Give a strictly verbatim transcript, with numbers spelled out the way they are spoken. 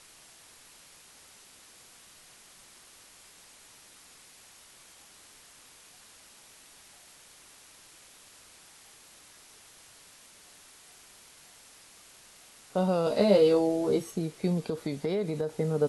Aham, é, eu, esse filme que eu fui ver, Vida Acima da